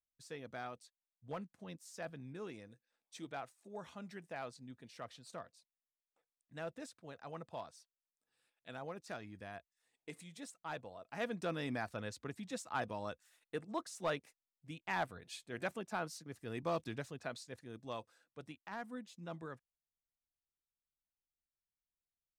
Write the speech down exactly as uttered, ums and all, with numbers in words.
say about one point seven million to about four hundred thousand new construction starts. Now, at this point, I want to pause. And I want to tell you that if you just eyeball it, I haven't done any math on this, but if you just eyeball it, it looks like the average, there are definitely times significantly above, there are definitely times significantly below, but the average number of